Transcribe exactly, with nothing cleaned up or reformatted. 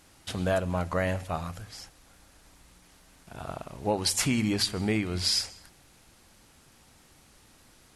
from that of my grandfathers. Uh, what was tedious for me was